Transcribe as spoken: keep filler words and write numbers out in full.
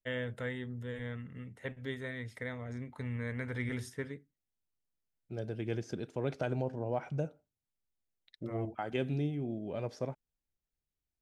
آه طيب، آه تحب ايه تاني الكريم عبد العزيز؟ ممكن نادي الرجال السري. نادي الرجال السري اتفرجت عليه مرة واحدة اه. وعجبني، وانا بصراحة